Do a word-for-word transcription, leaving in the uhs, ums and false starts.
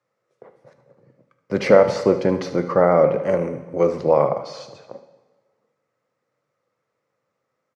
The chap slipped into the crowd and was lost.